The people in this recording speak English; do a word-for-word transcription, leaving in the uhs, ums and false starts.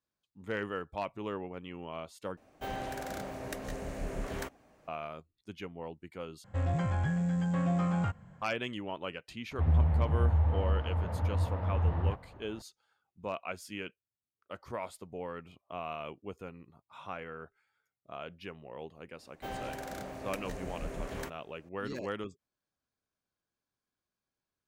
very, very popular when you uh, start uh, the gym world, because hiding, you want like a t-shirt pump cover, or if it's just from how the look is. But I see it across the board uh, within higher uh, gym world, I guess I could say. So I don't know if you want to touch on that. Like, where yeah. where does